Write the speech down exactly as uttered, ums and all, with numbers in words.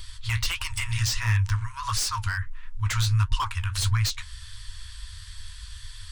He had taken in his hand the rule of silver, which was in the pocket of his waistcoat.